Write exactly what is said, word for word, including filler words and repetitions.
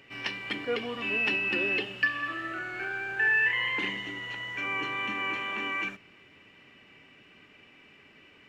que murmure.